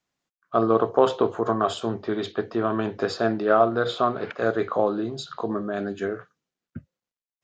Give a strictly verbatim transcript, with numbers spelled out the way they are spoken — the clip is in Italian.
Al loro posto furono assunti rispettivamente Sandy Alderson e Terry Collins come manager.